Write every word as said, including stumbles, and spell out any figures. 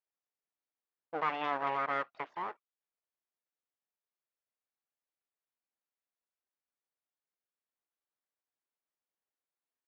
बढ़िया है यार, आप कैसे हो?